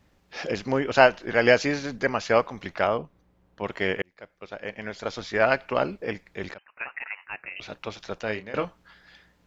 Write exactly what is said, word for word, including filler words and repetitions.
Es muy, o sea, en realidad sí es demasiado complicado porque el cap- o sea, en en nuestra sociedad actual el, el capital, o sea, todo se trata de dinero